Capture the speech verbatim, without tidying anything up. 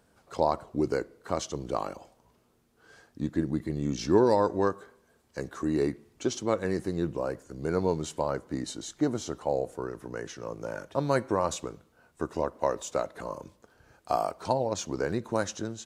clock with a custom dial. You can, we can use your artwork and create just about anything you'd like. The minimum is five pieces. Give us a call for information on that. I'm Mike Brossman for Clark Parts dot com. Uh, call us with any questions.